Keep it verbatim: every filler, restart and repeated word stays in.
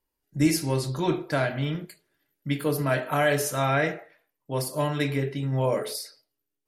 This was good timing because my R S I was only getting worse.